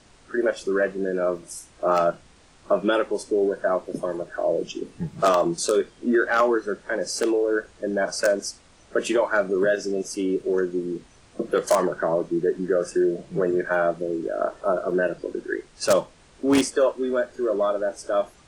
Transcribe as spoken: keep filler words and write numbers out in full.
pretty much the regimen of uh, of medical school without the pharmacology. Mm-hmm. Um, so your hours are kind of similar in that sense, but you don't have the residency or the the pharmacology that you go through when you have a uh, a medical degree. So we still we went through a lot of that stuff.